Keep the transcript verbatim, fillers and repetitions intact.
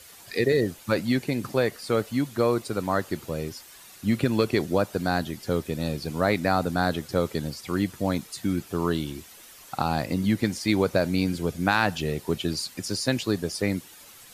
It is, but you can click. So if you go to the marketplace, you can look at what the magic token is. And right now, the magic token is three point two three. Uh, and you can see what that means with magic, which is it's essentially the same.